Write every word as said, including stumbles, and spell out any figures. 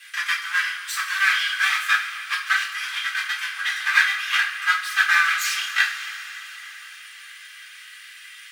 تقدما صدوري ضيفا بالتحضير لمادة المناهج العالمية رقم سبعة وعشرين.